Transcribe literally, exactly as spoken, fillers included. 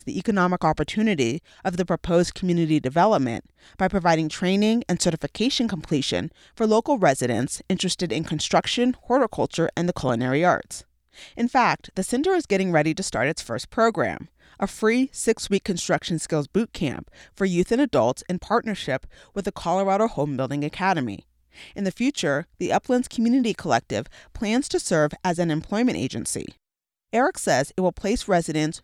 the economic opportunity of the proposed community development by providing training and certification completion for local residents interested in construction, horticulture, and the culinary arts. In fact, the center is getting ready to start its first program, a free six-week construction skills boot camp for youth and adults in partnership with the Colorado Home Building Academy. In the future, the Uplands Community Collective plans to serve as an employment agency. Eric says it will place residents